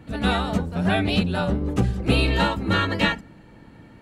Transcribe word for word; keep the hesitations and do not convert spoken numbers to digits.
For no, for her meatloaf, meatloaf, mama got